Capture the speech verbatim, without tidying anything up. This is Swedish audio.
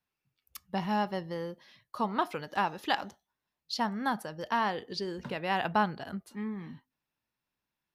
behöver vi komma från ett överflöd. Känna att så här, vi är rika, vi är abundant. Mm.